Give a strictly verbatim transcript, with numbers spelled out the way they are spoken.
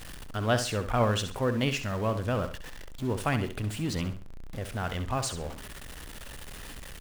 Unless your powers of coordination are well developed, you will find it confusing, if not impossible.